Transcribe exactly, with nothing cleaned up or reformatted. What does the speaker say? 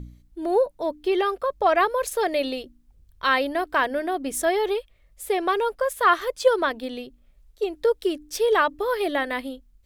ମୁଁ ଓକିଲଙ୍କ ପରାମର୍ଶ ନେଲି, ଆଇନ କାନୁନ ବିଷୟରେ ସେମାନଙ୍କ ସାହାଯ୍ୟ ମାଗିଲି, କିନ୍ତୁ କିଛି ଲାଭ ହେଲା ନାହିଁ!